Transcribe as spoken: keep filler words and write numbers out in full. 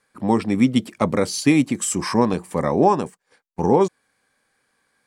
можно видеть образцы этих сушеных фараонов, прозванных